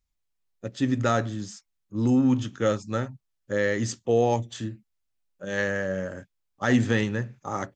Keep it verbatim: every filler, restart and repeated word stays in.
atividades lúdicas, né? É, esporte, é, aí vem, né? A